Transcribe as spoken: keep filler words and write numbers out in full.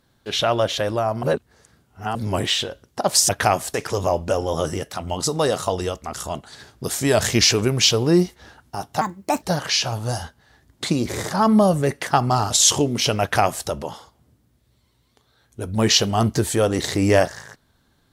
שאלה שאלה, רב מוישה, תפסיק לבלבל לי את המוח, זה לא יכול להיות נכון. לפי החישובים שלי, אתה בטח שווה פי כמה וכמה הסכום שנקבת בו. רב מוישה מונטפיורי חייך.